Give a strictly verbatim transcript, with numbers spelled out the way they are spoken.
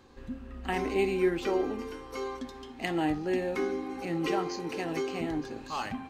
I'm eighty years old, and I live in Johnson County, Kansas. Hi,